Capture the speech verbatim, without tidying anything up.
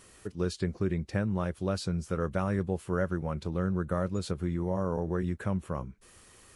list including ten life lessons that are valuable for everyone to learn regardless of who you are or where you come from.